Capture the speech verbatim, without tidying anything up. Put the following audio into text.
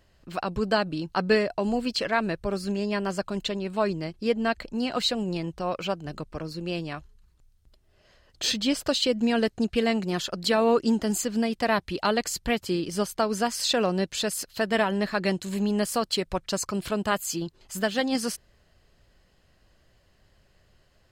w Abu Dhabi, aby omówić ramy porozumienia na zakończenie wojny, jednak nie osiągnięto żadnego porozumienia. trzydziestosiedmioletni pielęgniarz oddziału intensywnej terapii Alex Pretty został zastrzelony przez federalnych agentów w Minnesocie podczas konfrontacji. Zdarzenie zostało